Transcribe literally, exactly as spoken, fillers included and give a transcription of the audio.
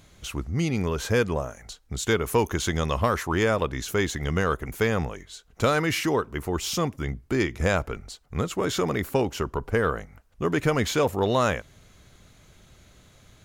with meaningless headlines instead of focusing on the harsh realities facing American families. Time is short before something big happens, and that's why so many folks are preparing. They're becoming self-reliant.